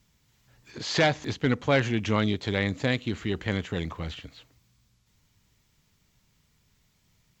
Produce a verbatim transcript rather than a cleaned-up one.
Seth, it's been a pleasure to join you today, and thank you for your penetrating questions.